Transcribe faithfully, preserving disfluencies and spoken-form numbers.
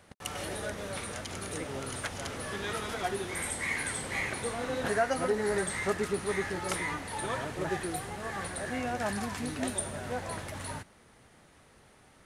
अरे यार हम लोग